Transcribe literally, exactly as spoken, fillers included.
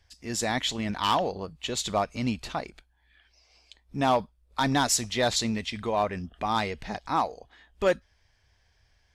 is actually an owl of just about any type. Now, I'm not suggesting that you go out and buy a pet owl, but